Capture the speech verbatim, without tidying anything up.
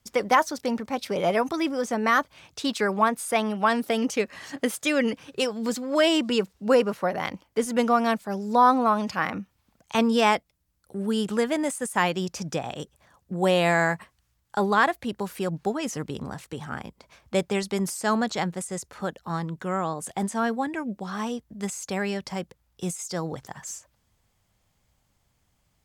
That's what's being perpetuated. I don't believe it was a math teacher once saying one thing to a student. It was way, be, way before then. This has been going on for a long, long time. And yet we live in this society today where a lot of people feel boys are being left behind, that there's been so much emphasis put on girls. And so I wonder why the stereotype is still with us.